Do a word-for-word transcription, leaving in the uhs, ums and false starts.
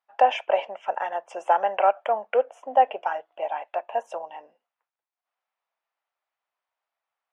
Beobachter sprechen von einer Zusammenrottung dutzender gewaltbereiter Personen.